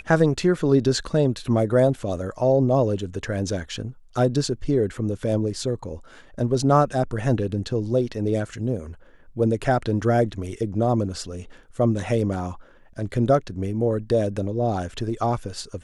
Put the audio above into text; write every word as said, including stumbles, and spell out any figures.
Having tearfully disclaimed to my grandfather all knowledge of the transaction, I disappeared from the family circle, and was not apprehended until late in the afternoon, when the captain dragged me ignominiously from the haymow, and conducted me more dead than alive to the office of